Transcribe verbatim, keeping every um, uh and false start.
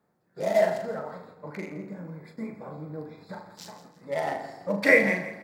Yeah, that's good. I like it. Okay, anytime we hear State Farm, you know she's up to something. Yes. Okay, man.